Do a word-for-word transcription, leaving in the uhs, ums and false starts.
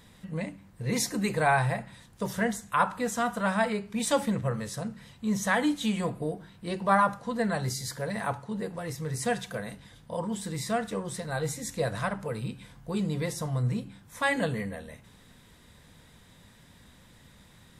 में रिस्क दिख रहा है। तो फ्रेंड्स, आपके साथ रहा एक पीस ऑफ इंफॉर्मेशन। इन सारी चीजों को एक बार आप खुद एनालिसिस करें, आप खुद एक बार इसमें रिसर्च करें और उस रिसर्च और उस एनालिसिस के आधार पर ही कोई निवेश संबंधी फाइनल निर्णय लें।